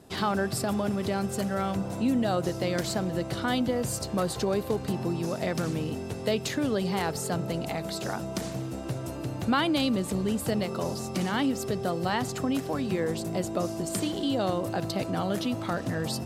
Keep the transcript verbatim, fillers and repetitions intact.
encountered someone with Down syndrome, you know that they are some of the kindest, most joyful people you will ever meet. They truly have something extra. My name is Lisa Nichols, and I have spent the last twenty-four years as both the C E O of Technology Partners